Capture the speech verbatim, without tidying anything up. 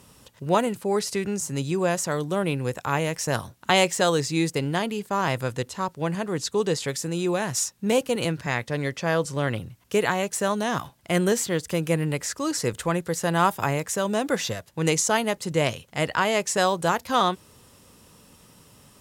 One in four students in the U S are learning with I X L. I X L is used in ninety-five of the top one hundred school districts in the U S. Make an impact on your child's learning. Get I X L now. And listeners can get an exclusive twenty percent off I X L membership when they sign up today at I X L dot com.